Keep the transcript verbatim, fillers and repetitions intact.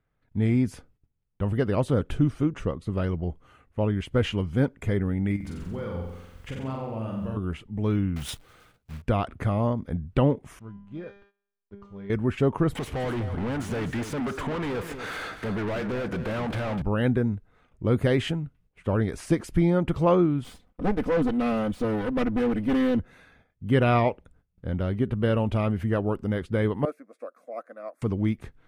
needs. Don't forget, they also have two food trucks available for all your special event catering needs as well. Check them out online, burgers blues dot com. And don't forget the Clay Edwards Show Christmas Party, Wednesday, December twentieth. Going to be right there at the downtown Brandon location, starting at six p.m. to close. I think they close at nine, so everybody will be able to get in, get out, and uh, get to bed on time if you got work the next day. But most people start clocking out for the week